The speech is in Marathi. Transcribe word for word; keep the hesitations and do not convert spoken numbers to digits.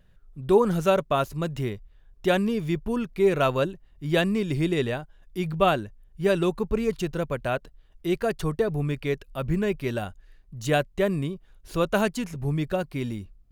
दोन हजार पाच मध्ये त्यांनी विपुल के. रावल यांनी लिहिलेल्या इक्बाल या लोकप्रिय चित्रपटात एका छोट्या भूमिकेत अभिनय केला, ज्यात त्यांनी स्वतःचीच भूमिका केली.